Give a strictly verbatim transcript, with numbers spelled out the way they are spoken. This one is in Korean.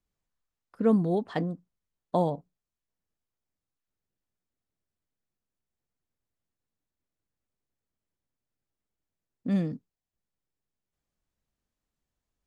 그럼 뭐 반, 어, 음,